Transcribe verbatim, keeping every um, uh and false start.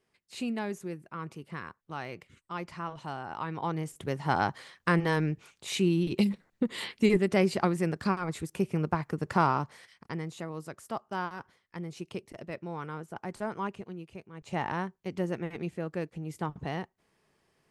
she knows with Auntie Kat, like I tell her, I'm honest with her. And um, she, the other day, she, I was in the car and she was kicking the back of the car. And then Cheryl was like, stop that. And then she kicked it a bit more. And I was like, I don't like it when you kick my chair. It doesn't make me feel good. Can you stop it?